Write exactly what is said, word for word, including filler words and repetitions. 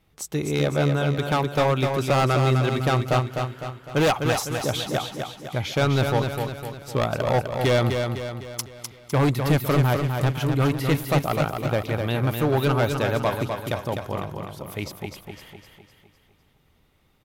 Det är vänner, bekanta och lite så här mindre bekanta. Eller ja, mest, jag, jag, jag känner folk. Så är det. Och eh, jag har ju inte träffat de här, de här personerna. Jag har ju träffat alla i verkligheten. Men de här frågorna har jag ställt. Jag har bara skickat dem på, dem på, dem, på Facebook.